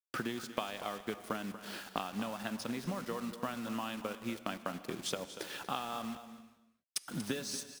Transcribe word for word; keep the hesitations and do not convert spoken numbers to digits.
produced by our good friend uh, Noah Henson. He's more Jordan's friend than mine, but he's my friend too. So um, this